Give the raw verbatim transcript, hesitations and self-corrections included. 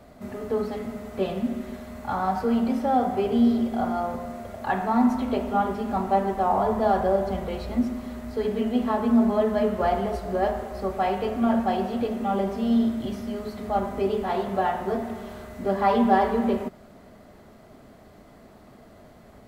two thousand ten. Uh, so it is a very uh, advanced technology compared with all the other generations. So it will be having a worldwide wireless web. So five G technology is used for very high bandwidth, the high value technology.